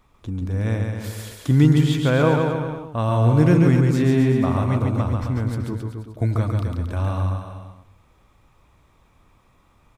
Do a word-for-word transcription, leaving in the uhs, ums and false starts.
근데 김민주 씨가요, 아, 오늘은 왠지 마음이 너무 아프면서도 공감됩니다.